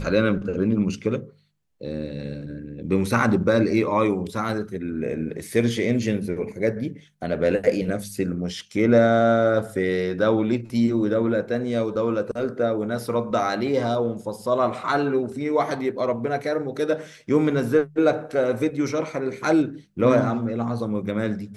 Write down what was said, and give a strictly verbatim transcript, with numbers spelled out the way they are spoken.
خلينا متخيلين المشكله آه، بمساعده بقى الاي اي ومساعده السيرش انجنز والحاجات دي، انا بلاقي نفس المشكله في دولتي ودوله تانية ودوله ثالثه، وناس رد عليها ومفصله الحل، وفي واحد يبقى ربنا كرمه كده يوم منزل لك فيديو شرح للحل، اللي هو يا عم ايه العظمه والجمال دي.